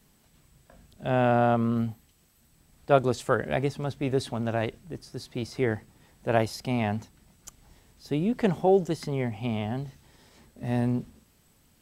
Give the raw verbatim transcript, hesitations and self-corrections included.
um, Douglas fir. I guess it must be this one that I, it's this piece here that I scanned. So you can hold this in your hand and